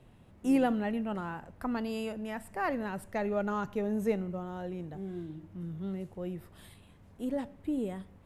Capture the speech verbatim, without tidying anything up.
ila mnalindwa na kama ni, ni askari na askari wanawake wenzenu ndo wanawalinda. Mm. Mhm, iko hivyo. Ila pia